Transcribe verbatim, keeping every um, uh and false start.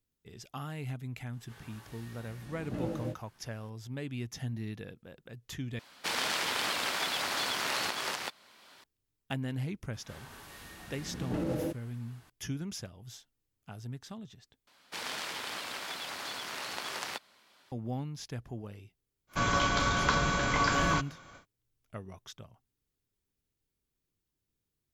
is I have encountered people that have read a book on cocktails, maybe attended a, a, a two-day... And then, hey presto, they start referring to themselves as a mixologist. One step away. And a rock star.